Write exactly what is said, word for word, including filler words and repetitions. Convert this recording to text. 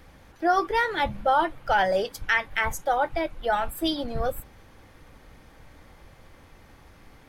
Program at Bard College and has taught at Yonsei University.